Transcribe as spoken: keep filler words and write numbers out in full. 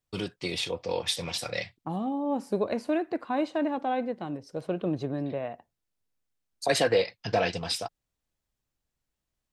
売るっていう仕事をしてましたね。ああ、すごい。え、それって会社で働いてたんですか？それとも自分で？会社で働いてました。